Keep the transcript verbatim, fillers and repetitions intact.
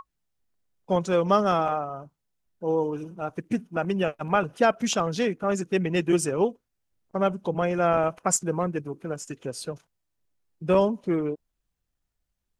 Contrairement à, au, à la pépite Lamine Yamal, qui a pu changer quand ils étaient menés deux zéro. On a vu comment il a facilement débloqué la situation. Donc, euh,